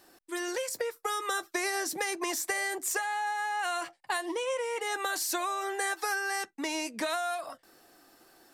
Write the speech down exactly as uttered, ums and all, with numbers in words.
Release me from my fears, make me stand tall. I need it in my soul, never let me go.